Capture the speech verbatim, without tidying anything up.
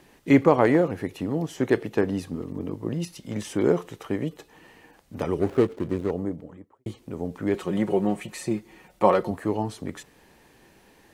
Et par ailleurs, effectivement, ce capitalisme monopoliste, il se heurte très vite, dans le fait que désormais, bon, les prix ne vont plus être librement fixés par la concurrence, mais que